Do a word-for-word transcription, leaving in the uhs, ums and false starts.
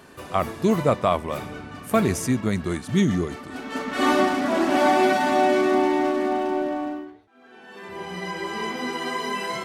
Arthur da Távola, falecido em dois mil e oito.